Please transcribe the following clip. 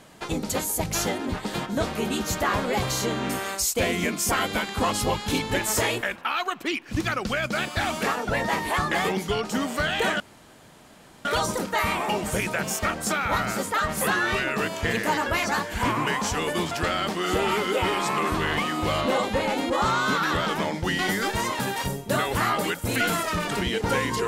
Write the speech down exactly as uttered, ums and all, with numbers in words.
intersection, look in each direction. Stay inside that crosswalk, keep it safe. And I repeat, you gotta wear that helmet. Gotta wear that helmet. And don't go too fast. Go too fast. Obey that stop sign. Watch the stop sign. Wear a cap. You gotta wear a cap. Make sure those drivers yeah, yeah. know where you are. Know where you are. When you're riding on wheels, know, know how, how it feels to be a danger.